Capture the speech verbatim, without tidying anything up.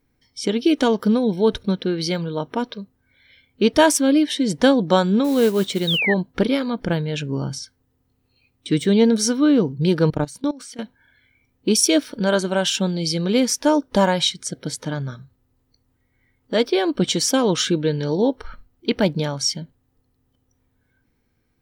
Сергей толкнул воткнутую в землю лопату, и та, свалившись, долбанула его черенком прямо промеж глаз. Тютюнин взвыл, мигом проснулся и, сев на разворошенной земле, стал таращиться по сторонам. Затем почесал ушибленный лоб и поднялся.